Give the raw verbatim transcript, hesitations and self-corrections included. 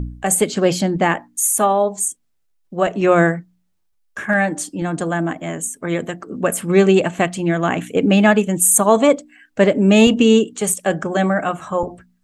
a situation that solves what your current, you know, dilemma is, or your, the, what's really affecting your life. It may not even solve it, but it may be just a glimmer of hope